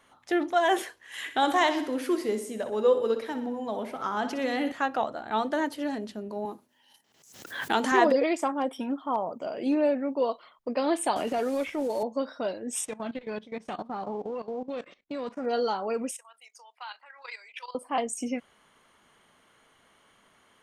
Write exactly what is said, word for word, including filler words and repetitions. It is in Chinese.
就是不然然后他还是读数学系的，我都我都看懵了。我说啊，这个原来是他搞的，然后但他确实很成功啊。然后他还，我觉得这个想法挺好的，因为如果我刚刚想了一下，如果是我，我会很喜欢这个这个想法。我我我会，因为我特别懒，我也不喜欢自己做饭。他如果有一周的菜提前